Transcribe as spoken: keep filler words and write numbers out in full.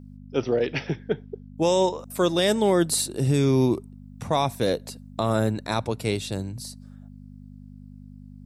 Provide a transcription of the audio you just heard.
That's right. Well, for landlords who profit on applications,